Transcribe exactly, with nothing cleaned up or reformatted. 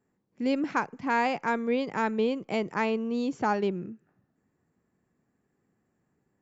Lim Hak Tai Amrin Amin and Aini Salim